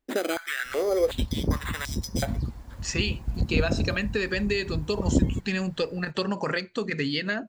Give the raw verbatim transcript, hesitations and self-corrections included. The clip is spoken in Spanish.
rápida, ¿no? Algo así. Sí, y que básicamente depende de tu entorno. Si tú tienes un, un entorno correcto que te llena,